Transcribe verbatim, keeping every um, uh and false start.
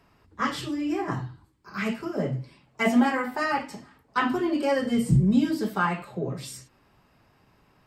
Actually, yeah, I could. As a matter of fact, I'm putting together this Musify course.